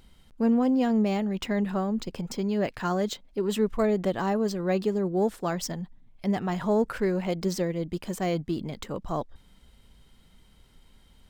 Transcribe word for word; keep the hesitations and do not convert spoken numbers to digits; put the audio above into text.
When one young man returned home to continue at college, it was reported that I was a regular wolf larcen, and that my whole crew had deserted because I had beaten it to a pulp.